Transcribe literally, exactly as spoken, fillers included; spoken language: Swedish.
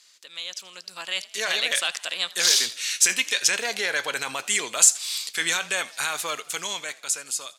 Men jag tror att du har rätt i ja, den exaktare. Jag vet inte. Sen, tyckte jag, sen reagerade jag på den här Matildas. För vi hade här för, för någon vecka sedan så